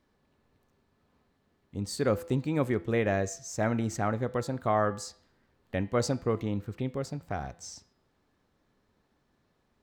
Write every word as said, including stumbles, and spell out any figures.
Instead of thinking of your plate as seventy to seventy-five percent carbs, ten percent protein, fifteen percent fats,